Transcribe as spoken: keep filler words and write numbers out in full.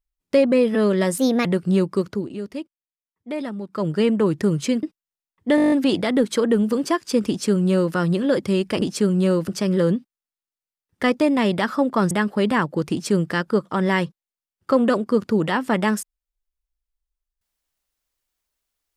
tê bê rờ là gì mà được nhiều cược thủ yêu thích? Đây là một cổng game đổi thưởng chuyên. Đơn vị đã được chỗ đứng vững chắc trên thị trường nhờ vào những lợi thế cạnh thị trường nhờ cạnh tranh lớn. Cái tên này đã không còn đang khuấy đảo của thị trường cá cược online. Cộng đồng cược thủ đã và đang